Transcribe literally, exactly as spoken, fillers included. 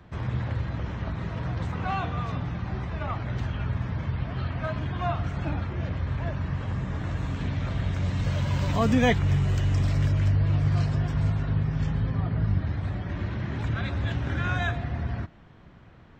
En direct.